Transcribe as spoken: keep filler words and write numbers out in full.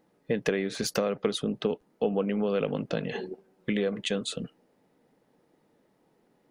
Entre ellos estaba el presunto homónimo de la montaña, William Johnson.